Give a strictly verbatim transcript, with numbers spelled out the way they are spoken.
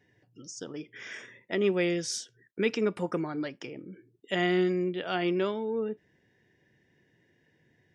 silly. Anyways, making a Pokemon late game. And I know